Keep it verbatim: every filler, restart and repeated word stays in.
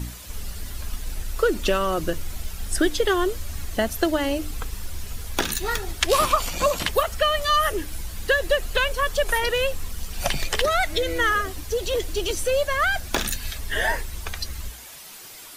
Good job. Switch it on. That's the way. Whoa! What's going on? Don't, don't, don't touch it, baby. What in the... Did you, did you see that?